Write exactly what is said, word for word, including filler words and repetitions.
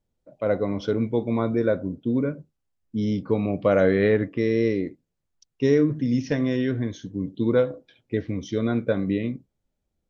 para conocer un poco más de la cultura y como para ver qué, qué utilizan ellos en su cultura que funcionan tan bien